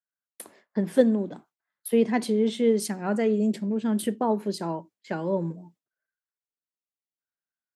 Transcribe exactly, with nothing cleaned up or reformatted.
很愤怒的，所以他其实是想要在一定程度上去报复小小恶魔。